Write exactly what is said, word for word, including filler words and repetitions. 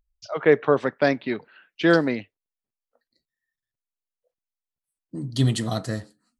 Okay, perfect. Thank you. Jeremy. Give me Javonte.